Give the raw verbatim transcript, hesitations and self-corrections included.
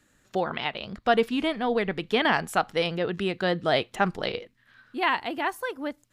formatting. But if you didn't know where to begin on something, it would be a good like template. Yeah, I guess like with